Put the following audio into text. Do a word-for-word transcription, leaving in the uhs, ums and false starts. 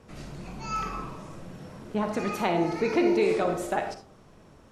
You have to pretend. We couldn't do a gold statue.